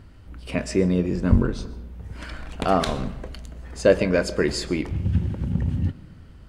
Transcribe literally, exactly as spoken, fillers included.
You can't see any of these numbers. Um, so I think that's pretty sweet.